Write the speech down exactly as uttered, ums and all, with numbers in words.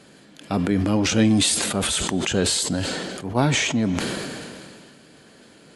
aby małżeństwa współczesne właśnie